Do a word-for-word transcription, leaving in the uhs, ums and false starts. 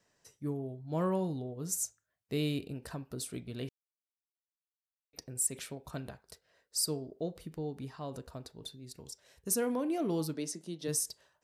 Your moral laws, they encompass regulation and sexual conduct. So all people will be held accountable to these laws. The ceremonial laws are basically just